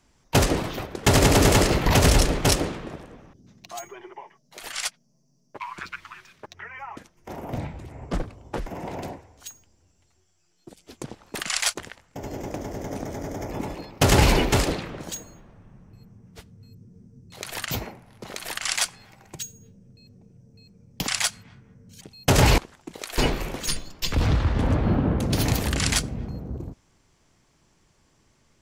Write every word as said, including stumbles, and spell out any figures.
I'm planting the bomb. Bomb has been planted. Grenade out!